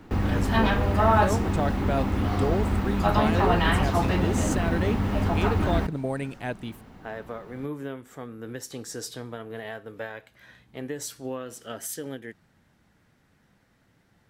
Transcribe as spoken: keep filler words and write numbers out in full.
As we know, we're talking about the Dole three Final. It's happening this Saturday, eight o'clock in the morning at the... I've uh, removed them from the misting system, but I'm going to add them back. And this was a cylinder.